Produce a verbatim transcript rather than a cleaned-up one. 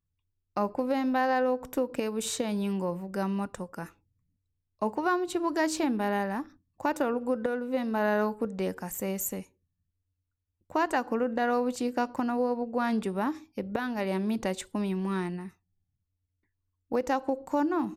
Okuva e Mbarara okutuuka e Bushenyi ng'ovuga mmotoka. Okuva mu kibuga ky'e Mbarara, kwata oluguudo oluva e Mbarara okudda e Kasese. Kwata ku ludda lw'obukiikakkono bw'obugwanjuba ebbanga lya mita kikumi mu ana. Weta ku kkono